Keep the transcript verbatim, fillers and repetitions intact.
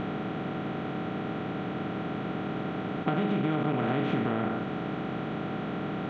I think your girlfriend would hate you, bro.